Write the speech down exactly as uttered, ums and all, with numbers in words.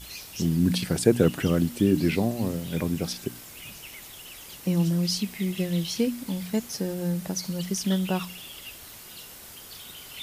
multifacette, à la pluralité des gens et à leur diversité. Et on a aussi pu vérifier, en fait, euh, parce qu'on a fait ce même parcours